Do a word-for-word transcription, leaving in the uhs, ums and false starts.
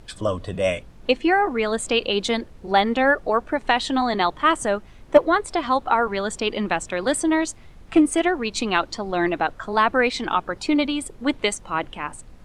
flow today. If you're a real estate agent, lender, or professional in El Paso that wants to help our real estate investor listeners, consider reaching out to learn about collaboration opportunities with this podcast.